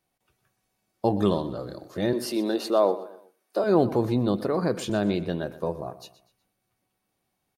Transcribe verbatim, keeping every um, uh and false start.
"Oglądał ją więc i myślał: to ją powinno trochę przynajmniej denerwować."